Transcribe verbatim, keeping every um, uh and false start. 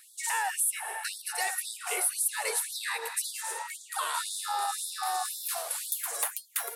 Yes! This is satisfaction!